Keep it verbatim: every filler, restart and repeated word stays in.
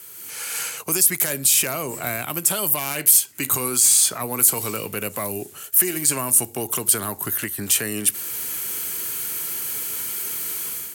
Well, this weekend's show, uh, I'm in Tail Vibes because I want to talk a little bit about feelings around football clubs and how quickly it can change.